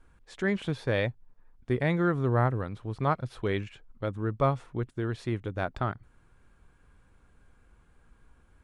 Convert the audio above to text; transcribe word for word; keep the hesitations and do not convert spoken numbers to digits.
Strange to say, the anger of the Radharans was not assuaged by the rebuff which they received at that time.